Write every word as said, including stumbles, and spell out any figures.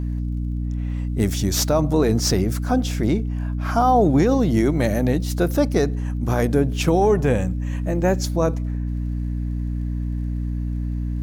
If you stumble in safe country, how will you manage the thicket by the Jordan? And that's what